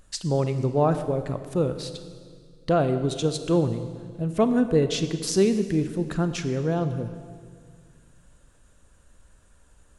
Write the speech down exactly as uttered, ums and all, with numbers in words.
Next morning the wife woke up first. Day was just dawning, and from her bed she could see the beautiful country around her.